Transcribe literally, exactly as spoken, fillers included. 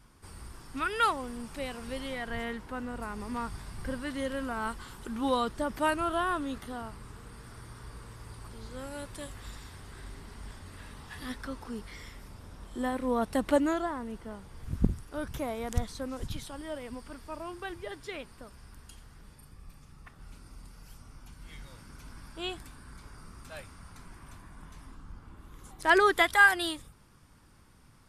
Ma non per vedere il panorama, ma per vedere la ruota panoramica. Scusate. Ecco qui la ruota panoramica. Ok, adesso noi ci saliremo per fare un bel viaggetto. E? Dai. Saluta Tony!